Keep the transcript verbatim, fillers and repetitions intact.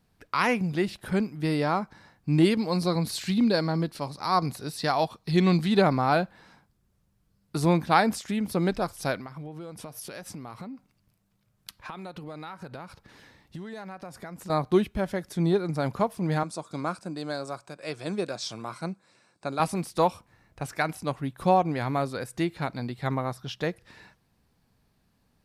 eigentlich könnten wir ja neben unserem Stream, der immer mittwochs abends ist, ja auch hin und wieder mal so einen kleinen Stream zur Mittagszeit machen, wo wir uns was zu essen machen. Haben darüber nachgedacht. Julian hat das Ganze noch durchperfektioniert in seinem Kopf und wir haben es auch gemacht, indem er gesagt hat, ey, wenn wir das schon machen, dann lass uns doch das Ganze noch recorden. Wir haben also S D-Karten in die Kameras gesteckt.